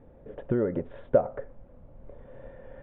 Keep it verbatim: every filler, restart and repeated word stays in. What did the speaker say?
through, it gets stuck.